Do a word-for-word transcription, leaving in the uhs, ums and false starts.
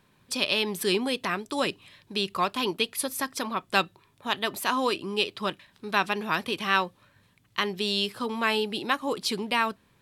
trẻ em dưới mười tám tuổi vì có thành tích xuất sắc trong học tập, hoạt động xã hội, nghệ thuật và văn hóa thể thao. An Vi không may bị mắc hội chứng Down.